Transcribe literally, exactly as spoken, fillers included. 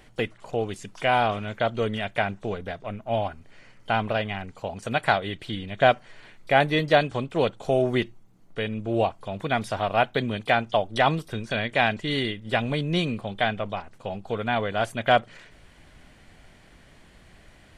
ติดโควิด สิบเก้า นะครับโดยมีอาการป่วยแบบอ่อนๆตามรายงานของสำนักข่าว เอ พี นะครับการยืนยันผลตรวจโควิดเป็นบวกของผู้นำสหรัฐเป็นเหมือนการตอกย้ำถึงสถานการณ์ที่ยังไม่นิ่งของการระบาดของโคโรนาไวรัสนะครับ